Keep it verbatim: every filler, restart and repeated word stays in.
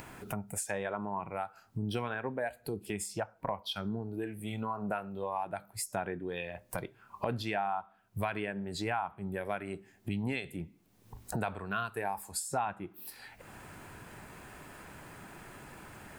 ottantasei alla Morra, un giovane Roberto che si approccia al mondo del vino andando ad acquistare due ettari. Oggi ha vari M G A, quindi ha vari vigneti, da Brunate a Fossati.